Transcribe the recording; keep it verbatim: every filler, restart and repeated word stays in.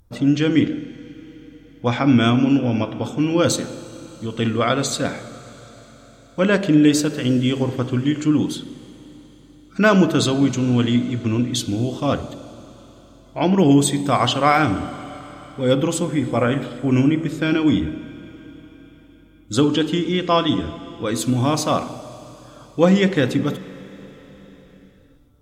جميلة، وحمام ومطبخ واسع يطل على الساحة، ولكن ليست عندي غرفة للجلوس. أنا متزوج ولي ابن اسمه خالد، عمره ست عشر عاما، ويدرس في فرع الفنون بالثانوية. زوجتي إيطالية واسمها سارة، وهي كاتبة